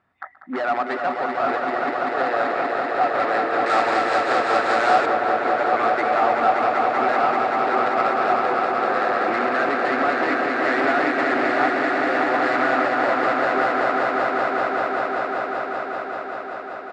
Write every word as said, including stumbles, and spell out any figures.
Y a la mateixa forma de a través de una modificació general, que pronostica una plaça problema, eliminar aquesta imatge i eliminar